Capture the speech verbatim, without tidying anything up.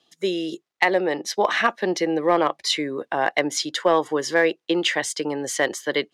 the elements, what happened in the run-up to uh, M C twelve was very interesting in the sense that it